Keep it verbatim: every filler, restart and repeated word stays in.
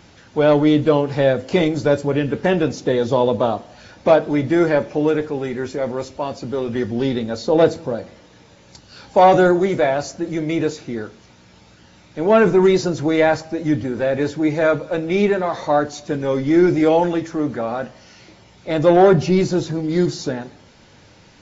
Well, we don't have kings. That's what Independence Day is all about. But we do have political leaders who have a responsibility of leading us. So let's pray. Father, we've asked that you meet us here. And one of the reasons we ask that you do that is we have a need in our hearts to know you, the only true God, and the Lord Jesus whom you've sent.